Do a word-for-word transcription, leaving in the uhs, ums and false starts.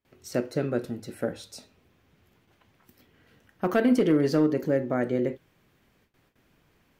September twenty-first. According to the result declared by the elect